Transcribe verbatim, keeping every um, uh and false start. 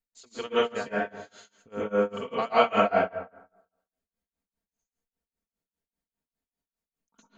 سنكرونوس يعني في